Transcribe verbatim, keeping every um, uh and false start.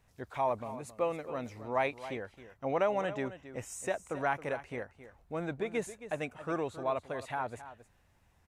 your collarbone, this bone that runs right here. And what I want to do is set the racket up here. One of the biggest, I think, hurdles a lot of players have is